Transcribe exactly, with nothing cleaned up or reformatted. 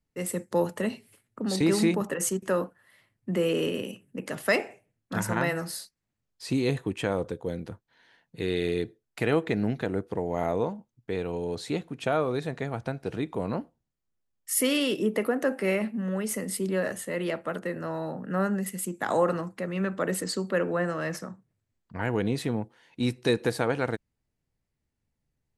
ese postre, como Sí, que un sí, postrecito de, de café, más o ajá. menos. Sí, he escuchado, te cuento. Eh, creo que nunca lo he probado, pero sí he escuchado, dicen que es bastante rico, ¿no? Sí, y te cuento que es muy sencillo de hacer y aparte no, no necesita horno, que a mí me parece súper bueno eso. Ay, buenísimo. ¿Y te, te sabes la receta?